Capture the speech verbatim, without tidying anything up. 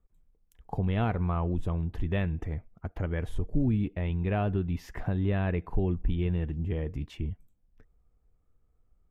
Come arma usa un tridente, attraverso cui è in grado di scagliare colpi energetici.